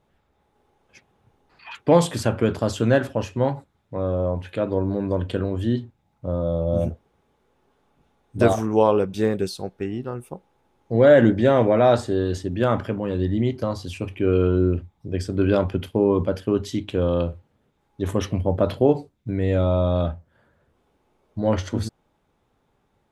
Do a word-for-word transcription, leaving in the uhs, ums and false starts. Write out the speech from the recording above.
Je pense que ça peut être rationnel, franchement. Euh, en tout cas, dans le monde dans lequel on vit. Euh, Mhm. De bah, vouloir le bien de son pays, dans le fond. ouais, le bien, voilà, c'est, c'est bien. Après, bon, il y a des limites, hein. C'est sûr que dès que ça devient un peu trop patriotique, euh, des fois, je comprends pas trop. Mais euh, moi, je trouve Mhm.